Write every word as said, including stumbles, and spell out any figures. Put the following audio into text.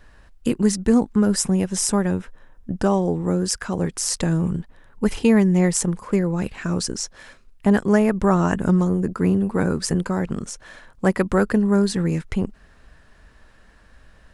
It was built mostly of a sort of dull rose-colored stone, with here and there some clear white houses, and it lay abroad among the green groves and gardens, like a broken rosary of pink.